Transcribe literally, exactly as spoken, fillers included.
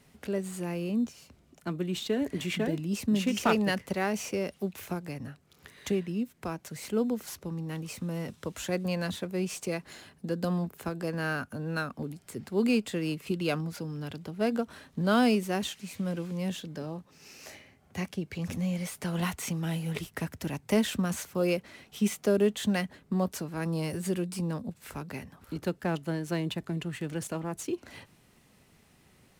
Kles zajęć. A byliście dzisiaj? Byliśmy dzisiaj, dzisiaj na trasie Upfagena, czyli w Pałacu Ślubów. Wspominaliśmy poprzednie nasze wyjście do domu Upfagena na ulicy Długiej, czyli filia Muzeum Narodowego. No i zaszliśmy również do takiej pięknej restauracji Majolika, która też ma swoje historyczne mocowanie z rodziną Upfagenów. I to każde zajęcia kończą się w restauracji?